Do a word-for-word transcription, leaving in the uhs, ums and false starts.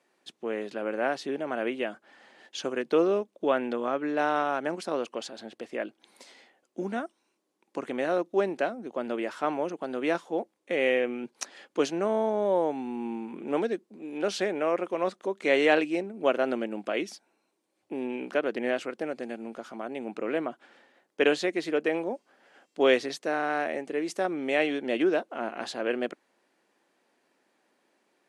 Pues la verdad ha sido una maravilla. Sobre todo cuando habla... Me han gustado dos cosas en especial. Una, porque me he dado cuenta que cuando viajamos o cuando viajo, eh, pues no, no, me, no sé, no reconozco que hay alguien guardándome en un país. Mm, claro, he tenido la suerte de no tener nunca jamás ningún problema. Pero sé que si lo tengo, pues esta entrevista me, ay- me ayuda a, a saberme...